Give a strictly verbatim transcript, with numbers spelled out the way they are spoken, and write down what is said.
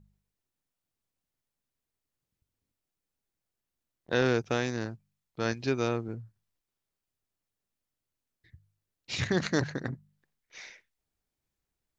Evet, aynen. Bence de abi.